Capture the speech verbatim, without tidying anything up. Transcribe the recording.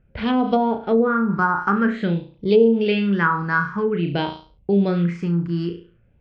ꯊꯥꯕ ꯑꯋꯥꯡꯕ ꯑꯃꯁꯨꯡ ꯂꯦꯡ ꯂꯦꯡ ꯂꯥꯎꯅ ꯍꯧꯔꯤꯕ ꯎꯃꯪꯁꯤꯡꯒꯤ